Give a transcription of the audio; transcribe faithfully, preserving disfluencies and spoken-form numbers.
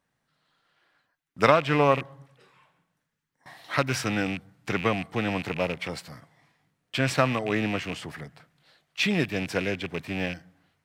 Dragilor, haideți să ne întrebăm, punem întrebarea aceasta. Ce înseamnă o inimă și un suflet? Cine te înțelege pe tine